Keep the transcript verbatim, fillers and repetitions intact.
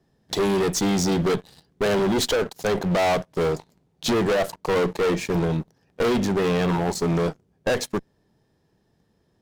it's easy, but man, when you start to think about the geographical location and age of the animals and the expert